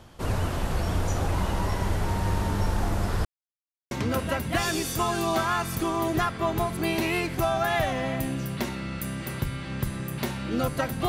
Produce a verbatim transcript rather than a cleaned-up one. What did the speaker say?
No tak daj mi svoju lásku, na pomoc mi rýchlo leď. No tak